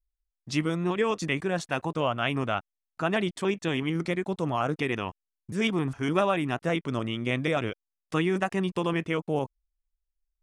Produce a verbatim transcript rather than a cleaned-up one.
自分の領地で暮らしたことはないのだ。かなりちょいちょい見受けることもあるけれど、随分風変わりなタイプの人間である、というだけに留めておこう。